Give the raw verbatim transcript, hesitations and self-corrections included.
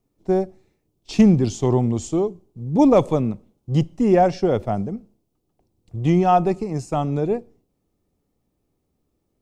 Çin'dir sorumlusu. Bu lafın gittiği yer şu efendim. Dünyadaki insanları